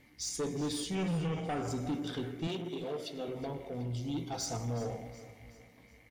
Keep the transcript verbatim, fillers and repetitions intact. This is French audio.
Ces blessures n'ont pas été traitées et ont finalement conduit à sa mort.